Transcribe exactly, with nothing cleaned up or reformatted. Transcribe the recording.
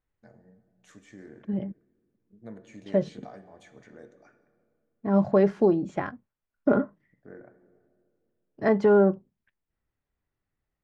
能出去对，那么剧烈确实，的去打羽毛球之类的吧。然后恢复一下，对的。那就